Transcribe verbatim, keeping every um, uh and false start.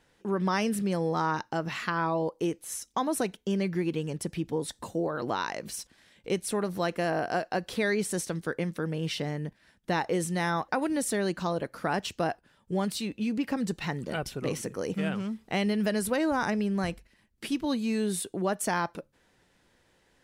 reminds me a lot of how it's almost like integrating into people's core lives. It's sort of like a, a, a carry system for information that is now, I wouldn't necessarily call it a crutch, but once you, you become dependent, Absolutely. basically. Yeah. Mm-hmm. And in Venezuela, I mean, like, people use WhatsApp